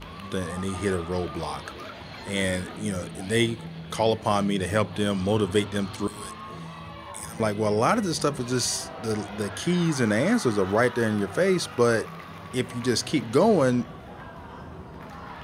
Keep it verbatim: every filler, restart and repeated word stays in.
and they hit a roadblock, and you know they call upon me to help them, motivate them through it. And I'm like, well, a lot of this stuff is just the the keys and the answers are right there in your face, but if you just keep going,